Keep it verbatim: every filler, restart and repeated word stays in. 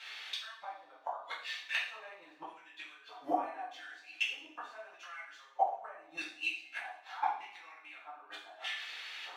Turnpike in the Parkway. Pennsylvania is moving to do it. Why not Jersey? eighty percent of the drivers are already using Easy Pass. I think it ought to be one hundred percent.